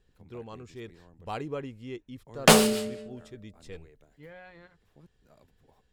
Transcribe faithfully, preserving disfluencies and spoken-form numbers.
মানুষের বাড়ি বাড়ি গিয়ে ইফতার পৌঁছে দিচ্ছেন।